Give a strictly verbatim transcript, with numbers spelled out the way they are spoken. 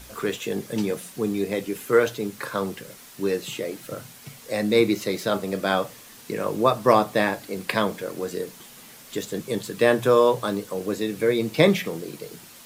Christian, and you, when you had your first encounter with Schaeffer, and maybe say something about, you know, what brought that encounter? Was it just an incidental, or was it a very intentional meeting?